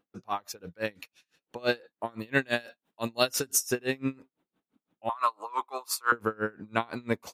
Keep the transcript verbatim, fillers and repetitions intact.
box at a bank. But on the internet, unless it's sitting on a local server, not in the